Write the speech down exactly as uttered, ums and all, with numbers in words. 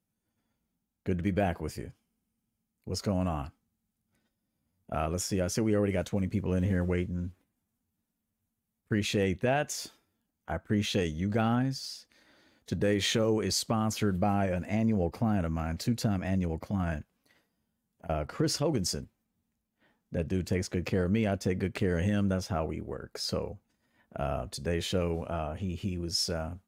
Good to be back with you. What's going on? Uh, let's see. I said we already got twenty people in here waiting. Appreciate that. I appreciate you guys. Today's show is sponsored by an annual client of mine, two-time annual client, uh, Chris Hoganson. That dude takes good care of me. I take good care of him. That's how we work. So uh, today's show, uh, he he was uh,